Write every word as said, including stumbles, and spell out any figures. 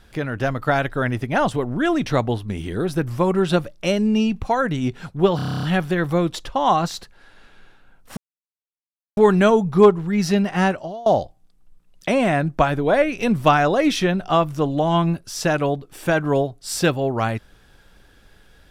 or Democratic or anything else. What really troubles me here is that voters of any party will have their votes tossed for, for no good reason at all. And, by the way, in violation of the long-settled federal civil rights.